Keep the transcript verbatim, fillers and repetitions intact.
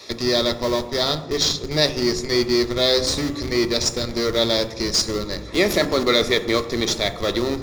jelek alapján, és nehéz négy évre, szűk négy esztendőre lehet készülni. Ilyen szempontból azért mi optimisták vagyunk,